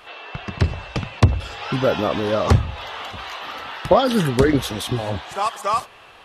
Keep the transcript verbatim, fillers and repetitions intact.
You better knock me out. Why is this ring so small? Stop, stop.